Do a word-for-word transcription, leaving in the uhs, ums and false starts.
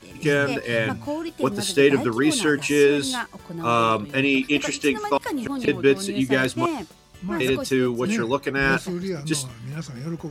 weekend and what the state of the research is, um, any interesting thoughts or tidbits that you guys might related to what you're looking at. Just